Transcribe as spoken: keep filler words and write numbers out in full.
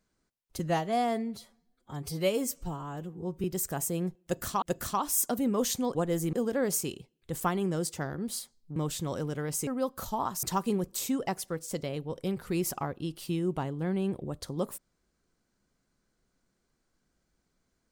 To that end, on today's pod, we'll be discussing the co- the costs of emotional, what is illiteracy, defining those terms, emotional illiteracy, a real cost. Talking with two experts today will increase our E Q by learning what to look for.